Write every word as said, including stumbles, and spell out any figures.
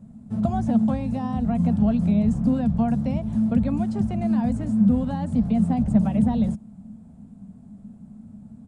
¿Cómo se juega el racquetball, que es tu deporte? Porque muchos tienen a veces dudas y piensan que se parece al